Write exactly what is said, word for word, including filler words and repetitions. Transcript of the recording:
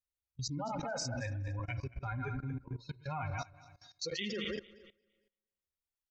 It's not present anymore at the time the composer died. So either